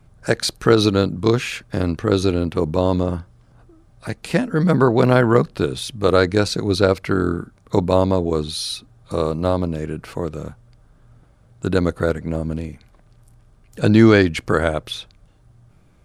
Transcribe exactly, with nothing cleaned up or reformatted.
Ex-President Bush and President Obama, I can't remember when I wrote this, but I guess it was after Obama was uh, nominated for the, the Democratic nominee. A new age, perhaps.